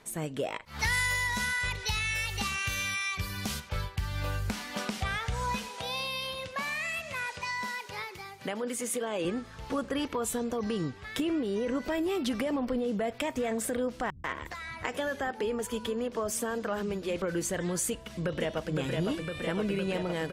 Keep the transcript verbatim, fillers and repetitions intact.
saga. Namun di sisi lain, putri Posan Tobing, Kimi rupanya juga mempunyai bakat yang serupa. Akan tetapi meski kini Posan telah menjadi produser musik beberapa penyanyi, beberapa, beberapa, namun dirinya mengaku